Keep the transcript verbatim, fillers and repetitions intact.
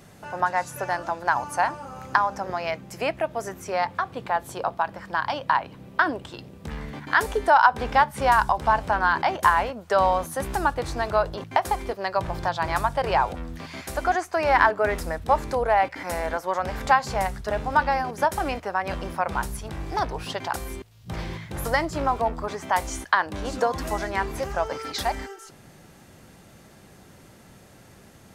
pomagać studentom w nauce, a oto moje dwie propozycje aplikacji opartych na A I. Anki. Anki to aplikacja oparta na A I do systematycznego i efektywnego powtarzania materiału. Wykorzystuje algorytmy powtórek rozłożonych w czasie, które pomagają w zapamiętywaniu informacji na dłuższy czas. Studenci mogą korzystać z Anki do tworzenia cyfrowych fiszek,